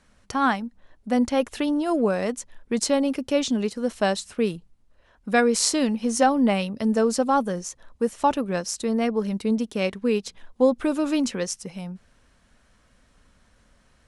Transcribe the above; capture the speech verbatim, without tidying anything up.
Time, then take three new words, returning occasionally to the first three. Very soon his own name and those of others, with photographs to enable him to indicate which, will prove of interest to him.